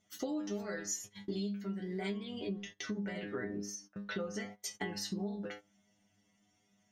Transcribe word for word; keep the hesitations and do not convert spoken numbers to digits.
Four doors lead from the landing into two bedrooms, a closet, and a small but